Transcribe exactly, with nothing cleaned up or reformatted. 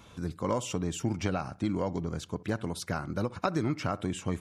del Colosso dei Surgelati, luogo dove è scoppiato lo scandalo, ha denunciato i suoi